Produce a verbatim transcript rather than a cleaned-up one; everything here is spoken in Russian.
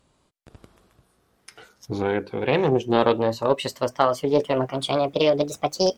За это время международное сообщество стало свидетелем окончания периода деспотии